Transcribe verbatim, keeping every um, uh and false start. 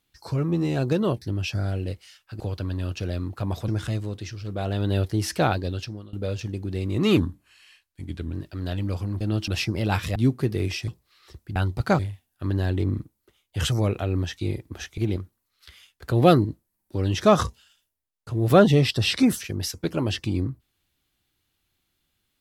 כל מיני הגנות, למשל, הגנות המניות שלהם, כמה חוד מחייבות אישור של בעלי מניות לעסקה, הגנות שמונות בעיות של ניגודי עניינים. נגיד, המנהלים לא יכולים לגנות שאנשים אלא אחרי דיוק כדי שבהנפקה, המנהלים יחשבו על, על משקיע, משקיעים. וכמובן, בואו לא נשכח, כמובן שיש תשקיף שמספק למשקיעים,